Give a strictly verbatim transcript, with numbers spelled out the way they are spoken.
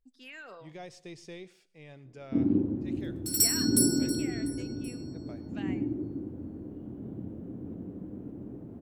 Thank you. You guys stay safe and uh, take care. Yeah, take care. Thank you. Goodbye. Bye.